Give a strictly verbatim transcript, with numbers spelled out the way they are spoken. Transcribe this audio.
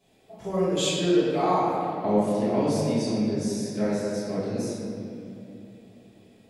Upon the Spirit of God. Auf die Ausgießung des Geistes Gottes.